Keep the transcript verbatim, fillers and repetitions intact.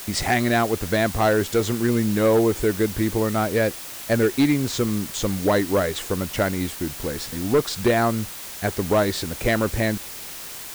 He's hanging out with the vampires, doesn't really know if they're good people or not yet. And they're eating some, some white rice from a Chinese food place. And he looks down at the rice, and the camera pans